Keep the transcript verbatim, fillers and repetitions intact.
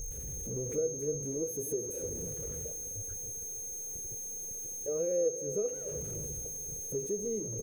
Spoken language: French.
Donc là, le deuxième plus gros, c'est sept. Arrête, c'est ça? Mais je t'ai dit.